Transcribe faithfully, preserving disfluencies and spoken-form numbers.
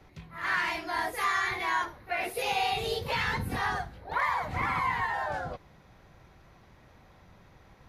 I'm Lozano for City Council. Woo-hoo!